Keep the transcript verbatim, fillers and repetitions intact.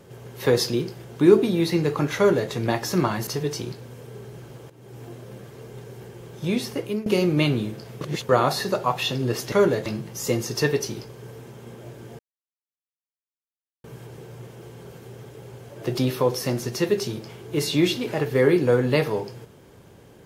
Firstly, we will be using the controller to maximize activity. Use the in-game menu to browse to the option listed controlling sensitivity. The default sensitivity is usually at a very low level.